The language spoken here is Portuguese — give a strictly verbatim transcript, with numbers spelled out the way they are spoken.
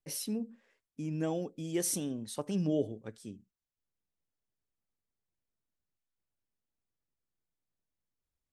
péssimo e não. E assim, só tem morro aqui.